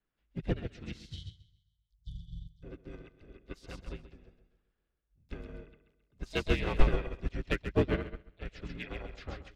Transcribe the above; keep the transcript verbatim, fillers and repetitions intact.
you can actually see the, the, the, the sampling, the, the sampling of the, the geotechnical there. Actually, uh, try to